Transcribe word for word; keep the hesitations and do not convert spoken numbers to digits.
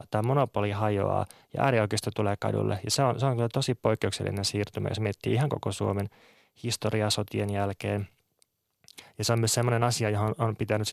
tämä monopoli hajoaa ja äärioikeisto tulee kadulle. Ja se on, se on kyllä tosi poikkeuksellinen siirtymä, jos miettii ihan koko Suomen historiaa sotien jälkeen. Ja se on myös sellainen asia, johon on pitänyt